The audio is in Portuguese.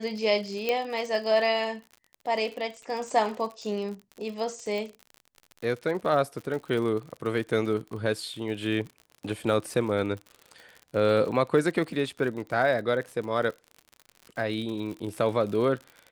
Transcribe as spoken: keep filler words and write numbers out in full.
do dia a dia, mas agora parei pra descansar um pouquinho. E você? Eu tô em paz, tô tranquilo, aproveitando o restinho de, de final de semana. Ah, uma coisa que eu queria te perguntar é, agora que você mora aí em, em Salvador,